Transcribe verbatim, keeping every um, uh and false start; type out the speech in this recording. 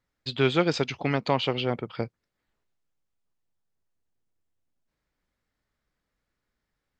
Deux heures et ça dure combien de temps à charger à peu près?